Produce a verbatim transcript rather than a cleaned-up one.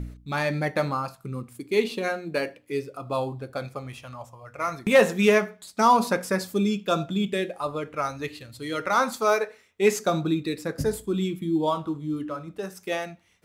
my MetaMask notification that is about the confirmation of our transaction. Yes, we have now successfully completed our transaction. So your transfer is completed successfully. If you want to view it on Etherscan,